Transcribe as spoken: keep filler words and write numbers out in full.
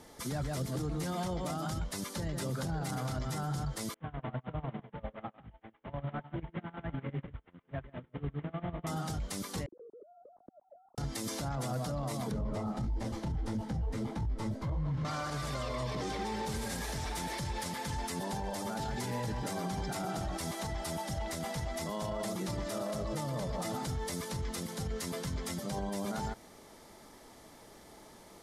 Jak to studniowa, tego kałacha. Ona piękna jest, jak to studniowa, cała dobra. Bardzo ona śmierdząca, on jest brzozowa. Ona